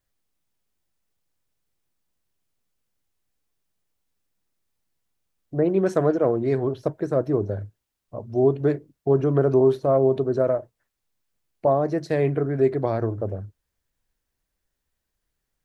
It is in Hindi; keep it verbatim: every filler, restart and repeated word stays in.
नहीं नहीं, मैं समझ रहा हूँ, ये हो सबके साथ ही होता है। अब वो तो बे- वो जो मेरा दोस्त था वो तो बेचारा पांच या छह इंटरव्यू दे के बाहर होता था।